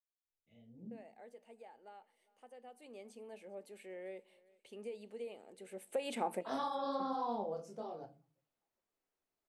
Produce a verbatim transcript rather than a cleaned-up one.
嗯，对，而且他演了，他在他最年轻的时候，就是凭借一部电影，就是非常非常出名。哦，我知道了，